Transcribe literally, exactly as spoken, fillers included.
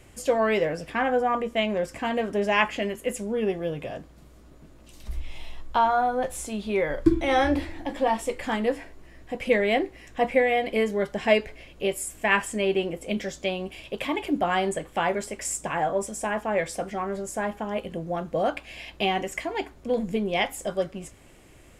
story. There's a kind of a zombie thing. There's kind of, there's action. It's, it's really, really good. Uh, let's see here. And a classic kind of Hyperion. Hyperion is worth the hype. It's fascinating. It's interesting. It kind of combines like five or six styles of sci-fi or subgenres of sci-fi into one book. And it's kind of like little vignettes of like these